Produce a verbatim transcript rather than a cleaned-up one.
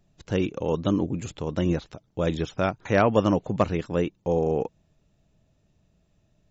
tay oo dan ugu jirto dan yarta waa jirtaa waxyaabo badan oo ku bariiqday oo